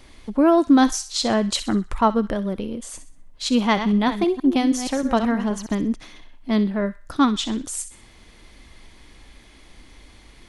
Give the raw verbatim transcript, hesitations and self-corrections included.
The world must judge from probabilities. She had nothing against her but her husband and her conscience.